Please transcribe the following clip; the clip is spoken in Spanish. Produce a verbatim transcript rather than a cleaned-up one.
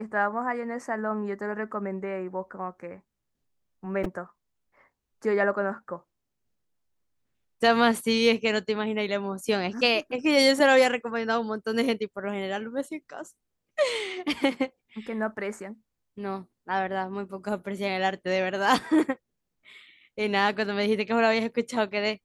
estábamos allá en el salón y yo te lo recomendé y vos como que, un momento, yo ya lo conozco. Chama, sí, es que no te imaginas la emoción. Es que, es que yo, yo se lo había recomendado a un montón de gente y por lo general no me hacían caso. Es que no aprecian. No, la verdad, muy pocos aprecian el arte, de verdad. Y nada, cuando me dijiste que no lo habías escuchado, quedé.